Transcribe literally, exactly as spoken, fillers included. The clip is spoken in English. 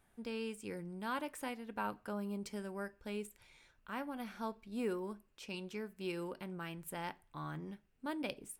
days you're not excited about going into the workplace, I want to help you change your view and mindset on Mondays.